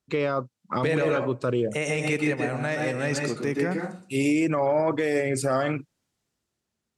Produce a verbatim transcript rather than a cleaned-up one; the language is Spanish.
que a, a Pero, muchos les gustaría. ¿En qué tema? ¿En una, en una discoteca? Y no, que saben